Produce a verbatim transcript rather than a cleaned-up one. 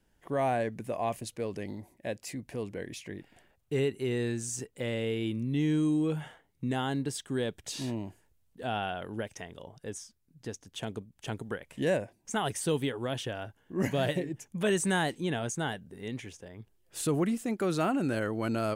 Describe the office building at two Pillsbury Street. It is a new, nondescript mm. uh, rectangle. It's just a chunk of chunk of brick. Yeah, it's not like Soviet Russia, right. but but it's not. You know, it's not interesting. So, what do you think goes on in there when uh,